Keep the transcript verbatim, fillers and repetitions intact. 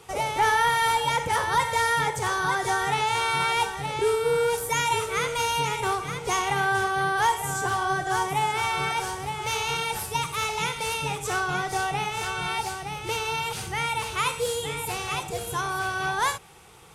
رایت خدا چادره رو سر همه نوکراست چادره مثل علم چادره محور حدیث اتصال